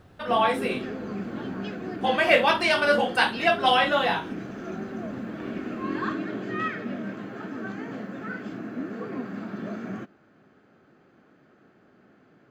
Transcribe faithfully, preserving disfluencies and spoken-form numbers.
เรียบร้อยสิผมไม่เห็นว่าเตียงมันจะถูกจัดเรียบร้อยเลยอ่ะ